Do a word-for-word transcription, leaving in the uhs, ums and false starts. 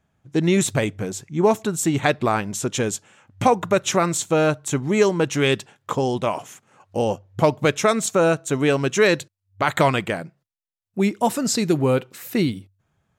The newspapers, you often see headlines such as Pogba transfer to Real Madrid called off, or Pogba transfer to Real Madrid back on again. We often see the word fee.